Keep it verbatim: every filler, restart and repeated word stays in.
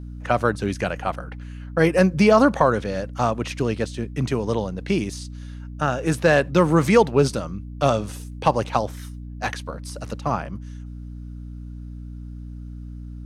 covered, so he's got it covered, right? And the other part of it, uh, which Julia gets to, into a little in the piece, uh, is that the revealed wisdom of public health experts at the time